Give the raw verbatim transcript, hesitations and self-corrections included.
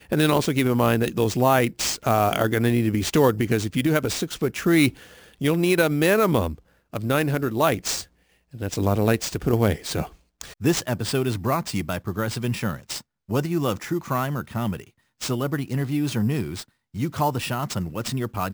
And then also keep in mind that those lights uh, are going to need to be stored, because if you do have a six-foot tree, you'll need a minimum of nine hundred lights, and that's a lot of lights to put away. So, this episode is brought to you by Progressive Insurance. Whether you love true crime or comedy, celebrity interviews or news, you call the shots on what's in your podcast.